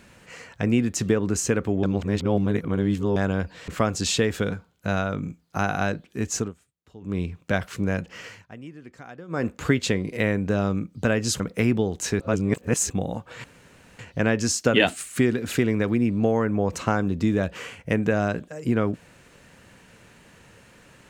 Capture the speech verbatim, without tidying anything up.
I needed to be able to set up a visual manner. Francis Schaeffer, um, I, I, it sort of pulled me back from that. I needed a, I don't mind preaching, and um, but I just am able to this more. And I just started yeah. feel, feeling that we need more and more time to do that. And, uh, you know,